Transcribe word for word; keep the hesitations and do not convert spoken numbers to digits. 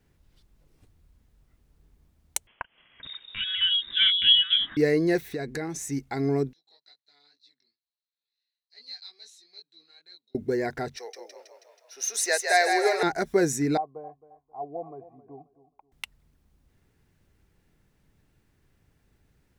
Yae nye fiagã si aŋlɔ dukɔ katã dzi ɖum. Enye ame si medona ɖe gogbe yakatsɔ. Susu sia tae woyɔna eƒe zi la be awɔmezido.